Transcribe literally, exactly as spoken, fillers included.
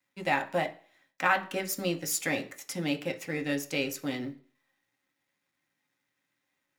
do that. But God gives me the strength to make it through those days when